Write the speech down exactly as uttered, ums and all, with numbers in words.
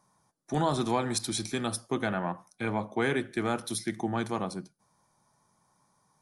Punased valmistusid linnast põgenema, evakueeriti väärtuslikumaid varasid.